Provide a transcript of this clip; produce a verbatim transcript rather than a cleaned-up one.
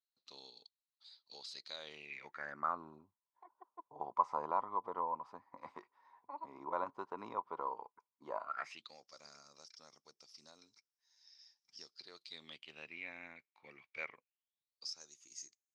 to- o se cae o cae mal o pasa de largo, pero no sé. Igual entretenido, pero ya así como para darte una respuesta final, yo creo que me quedaría con los perros. O sea, difícil.